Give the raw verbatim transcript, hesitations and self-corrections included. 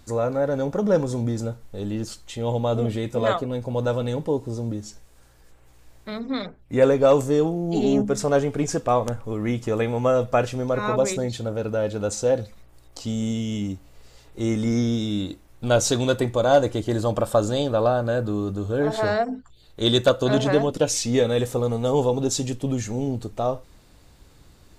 lá não era nenhum problema os zumbis, né? Eles tinham arrumado um jeito lá não. que não incomodava nem um pouco os zumbis. Uhum. E é legal ver o, e... o personagem principal, né? O Rick. Eu lembro, uma parte me marcou ah, bastante, Rick. na verdade, da série. Que ele... Na segunda temporada, que é que eles vão pra fazenda lá, né? Do, do Herschel. Uhum. Ele tá todo uhum. de democracia, né? Ele falando, não, vamos decidir tudo junto e tal.